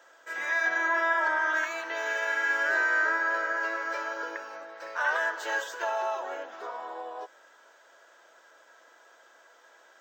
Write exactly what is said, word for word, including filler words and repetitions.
Just going home.